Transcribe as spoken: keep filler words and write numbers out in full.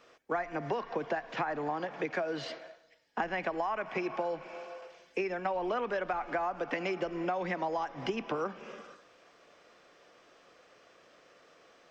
writing a book with that title on it, because I think a lot of people either know a little bit about God, but they need to know him a lot deeper.